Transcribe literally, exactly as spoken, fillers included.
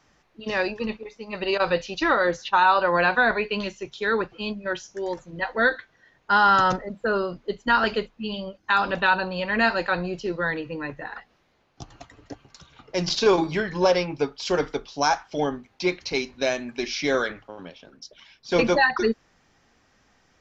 you know, even if you're seeing a video of a teacher or his child or whatever, everything is secure within your school's network. Um, and so it's not like it's being out and about on the internet, like on YouTube or anything like that. And so you're letting the sort of the platform dictate then the sharing permissions. So exactly. The,